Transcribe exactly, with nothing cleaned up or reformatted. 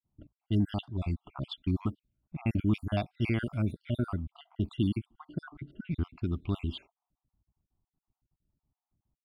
in that light costume, and with that air of Arab dignity which are peculiar to the place.